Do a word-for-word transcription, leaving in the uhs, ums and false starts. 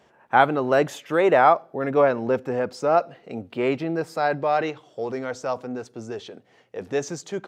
Having the legs straight out, we're gonna go ahead and lift the hips up, engaging this side body, holding ourselves in this position. If this is too